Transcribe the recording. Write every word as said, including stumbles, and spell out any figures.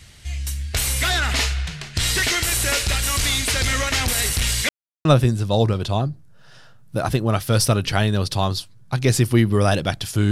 One of the things that's evolved over time. I think when I first started training, there was times, I guess if we relate it back to food,